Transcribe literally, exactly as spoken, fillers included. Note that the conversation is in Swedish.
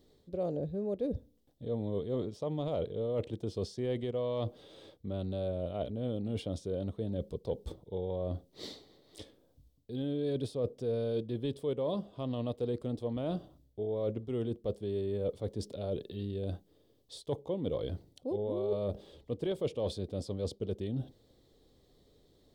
Bra nu, hur mår du? Jag, jag, samma här, jag har varit lite så seg idag, men eh, nu, nu känns det energin är på topp. Och nu är det så att eh, det är vi två idag, Hanna och Nathalie kunde inte vara med. Och det beror lite på att vi faktiskt är i eh, Stockholm idag. Ju. Och eh, de tre första avsnitten som vi har spelat in,